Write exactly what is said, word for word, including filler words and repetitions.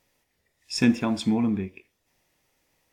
Sint-Jans Molenbeek.